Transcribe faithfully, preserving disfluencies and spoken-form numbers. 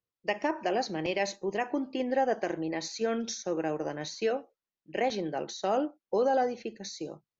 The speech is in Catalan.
De cap de les maneres podrà contindre determinacions sobre ordenació, règim del sòl o de l'edificació.